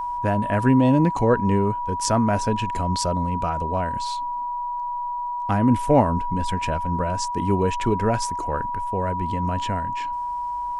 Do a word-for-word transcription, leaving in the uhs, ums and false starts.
Then every man in the court knew that some message had come suddenly by the wires. "I am informed, Mister Chaffanbrass, that you wish to address the court before I begin my charge."